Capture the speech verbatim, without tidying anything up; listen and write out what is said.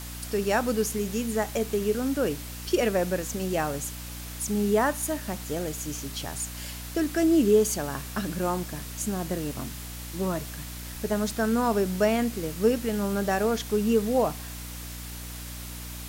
что я буду следить за этой ерундой. Первая бы рассмеялась. Смеяться хотелось и сейчас. Только не весело, а громко, с надрывом. Горько, потому что новый Бентли выплюнул на дорожку его,